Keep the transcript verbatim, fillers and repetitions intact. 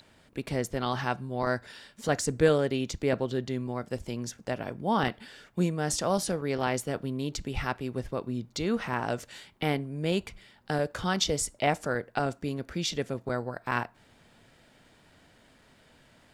because then I'll have more flexibility to be able to do more of the things that I want. We must also realize that we need to be happy with what we do have and make a conscious effort of being appreciative of where we're at.